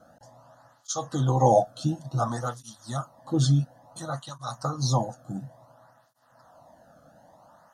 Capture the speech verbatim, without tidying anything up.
Sotto i loro occhi la meraviglia, così, era chiamata Zorqun.